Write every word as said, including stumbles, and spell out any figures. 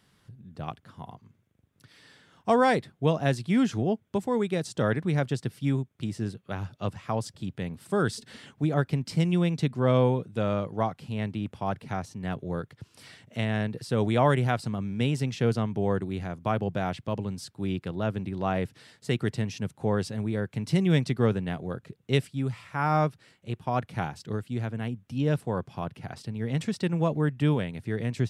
dot com. All right. Well, as usual, before we get started, we have just a few pieces of housekeeping. First, we are continuing to grow the Rock Candy Podcast Network. And so we already have some amazing shows on board. We have Bible Bash, Bubble and Squeak, eleventy Life, Sacred Tension, of course, and we are continuing to grow the network. If you have a podcast or if you have an idea for a podcast and you're interested in what we're doing, if you're interested